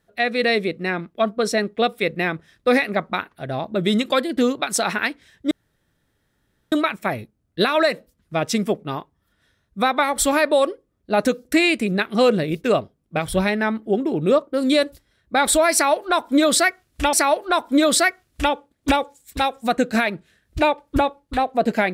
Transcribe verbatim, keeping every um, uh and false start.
Everyday Việt Nam, one percent Club Việt Nam. Tôi hẹn gặp bạn ở đó. Bởi vì những có những thứ bạn sợ hãi, nhưng, nhưng bạn phải lao lên và chinh phục nó. Và bài học số hai mươi bốn là thực thi thì nặng hơn là ý tưởng. Bài học số hai mươi lăm, uống đủ nước, đương nhiên. Bài học số hai mươi sáu, đọc nhiều sách. Đọc sáu, đọc nhiều sách. Đọc, đọc, đọc và thực hành. Đọc, đọc, đọc và thực hành.